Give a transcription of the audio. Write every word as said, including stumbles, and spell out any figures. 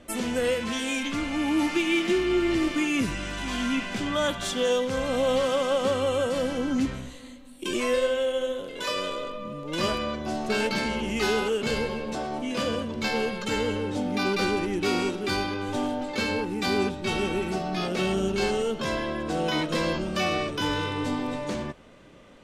Ne mi ljubi, ljubi i plačela, jer